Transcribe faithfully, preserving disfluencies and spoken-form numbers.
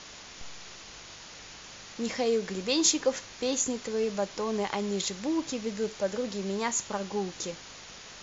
Михаил Гребенщиков, песни твои батоны, они же булки ведут, подруги меня с прогулки.